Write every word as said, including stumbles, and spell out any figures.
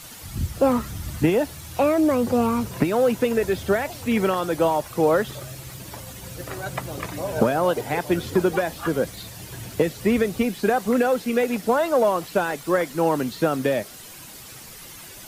Yeah. Do you? And my dad. The only thing that distracts Stephen on the golf course, well, it happens to the best of us. If Stephen keeps it up, who knows, he may be playing alongside Greg Norman someday.